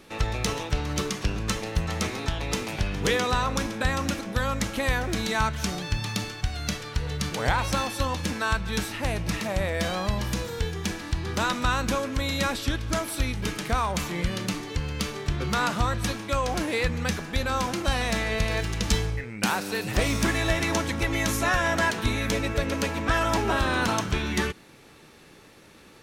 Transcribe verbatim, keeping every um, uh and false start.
Well, I went down to the Grundy County auction, where I saw something I just had to have. My mind told me I should proceed with caution, but my heart said go ahead and make a bid on that. And I said, hey pretty lady, won't you give me a sign? I'd give anything to make you mine on mine. I'll be